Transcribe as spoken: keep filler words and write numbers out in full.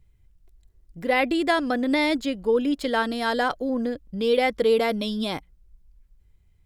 Grady दा मन्नना ऐ जे गोली चलाने आह्‌ला हून नेड़ै त्रेड़ै नेईं ऐ।